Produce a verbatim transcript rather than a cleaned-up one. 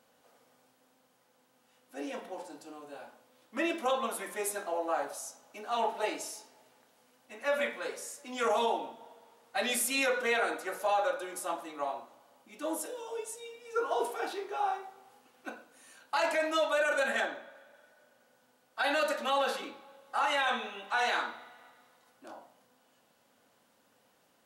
Very important to know that. Many problems we face in our lives, in our place, in every place, in your home, and you see your parent, your father doing something wrong. You don't say, oh, you see, he's an old-fashioned guy. I can know better than him. I know technology. I am, I am. No.